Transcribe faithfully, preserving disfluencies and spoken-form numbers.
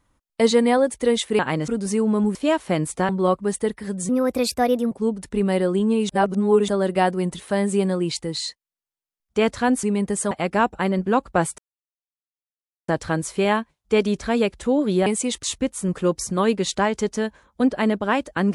A janela de transferência produziu uma movie Fenster, um blockbuster que redesenhou a trajetória de um clube de primeira linha e dá no ouro alargado entre fãs e analistas. Der Transformation ergab einen Blockbuster-Transfer, der die Trajektorie des Spitzenclubs neu gestaltete und eine breit